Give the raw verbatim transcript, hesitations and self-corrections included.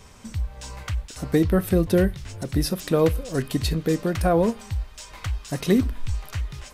a paper filter, a piece of cloth or kitchen paper towel, a clip,